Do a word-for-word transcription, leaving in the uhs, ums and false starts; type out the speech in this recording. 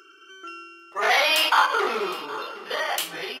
Play. Oh, let me.